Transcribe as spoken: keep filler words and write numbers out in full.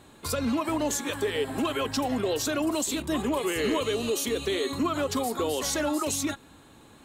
Al nueve uno siete, nueve ocho uno, cero uno siete nueve. nueve uno siete, nueve ocho uno, cero uno siete nueve.